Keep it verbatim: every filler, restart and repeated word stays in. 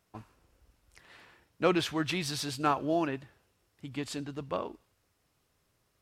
Notice where Jesus is not wanted, he gets into the boat.